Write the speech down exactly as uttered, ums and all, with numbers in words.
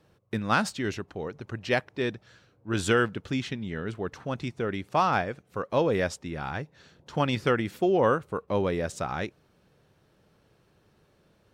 In last year's report, the projected reserve depletion years were twenty thirty-five for O A S D I, twenty thirty-four for O A S I,